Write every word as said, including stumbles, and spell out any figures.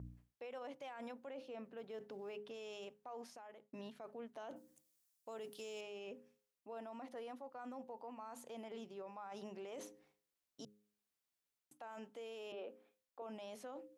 Pero este año, por ejemplo, yo tuve que pausar mi facultad porque, bueno, me estoy enfocando un poco más en el idioma inglés y bastante con eso.